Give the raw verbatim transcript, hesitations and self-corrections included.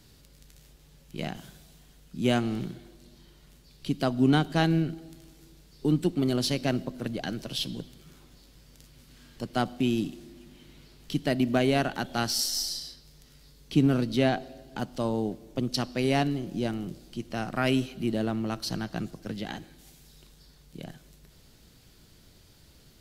ya, yang kita gunakan untuk menyelesaikan pekerjaan tersebut. Tetapi kita dibayar atas kinerja atau pencapaian yang kita raih di dalam melaksanakan pekerjaan. Ya.